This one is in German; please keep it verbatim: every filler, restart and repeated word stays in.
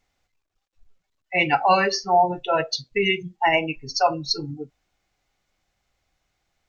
Eine Ausnahme dazu bilden einige Samsung-Modelle.